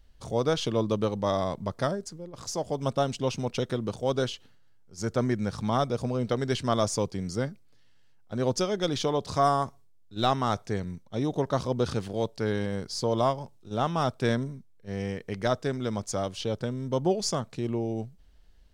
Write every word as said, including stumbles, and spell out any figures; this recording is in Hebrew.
חודש, שלא לדבר בקיץ, ולחסוך עוד מאתיים שלוש מאות שקל בחודש, זה תמיד נחמד, איך אומרים, תמיד יש מה לעשות עם זה. אני רוצה רגע לשאול אותך, למה אתם, היו כל כך הרבה חברות אה, סולר, למה אתם אה, הגעתם למצב שאתם בבורסה, כאילו...